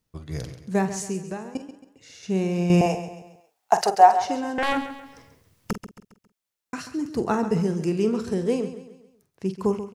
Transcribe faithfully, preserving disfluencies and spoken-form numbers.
והסיבה היא שהתודעה שלנו היא כך נטועה בהרגלים אחרים, והיא כל